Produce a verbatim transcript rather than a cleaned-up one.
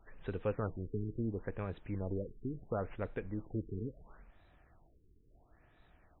So the first one is infinity, the second one is P naught X T. So I've selected these two periods.